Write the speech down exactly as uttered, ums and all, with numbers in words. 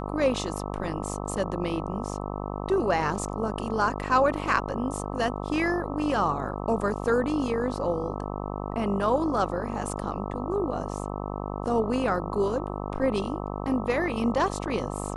"Gracious Prince," said the maidens, "do ask Lucky Luck how it happens that here we are, over thirty years old, and no lover has come to woo us, though we are good, pretty, and very industrious."